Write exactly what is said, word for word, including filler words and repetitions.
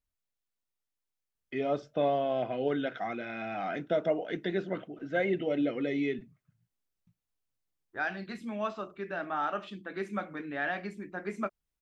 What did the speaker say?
يا اسطى هقول لك على، انت طب انت جسمك زايد ولا قليل؟ يعني جسمي وسط كده، ما اعرفش انت جسمك بن... يعني انا جسمي، انت جسمك